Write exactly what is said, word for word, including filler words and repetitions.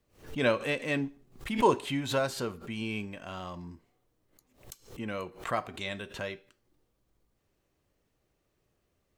You know, and, and people accuse us of being, um, you know, propaganda type